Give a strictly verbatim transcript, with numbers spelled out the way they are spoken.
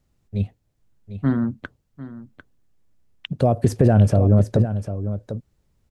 नहीं नहीं। हम्म। हम्म। तो आप किस पे जाना चाहोगे मतलब?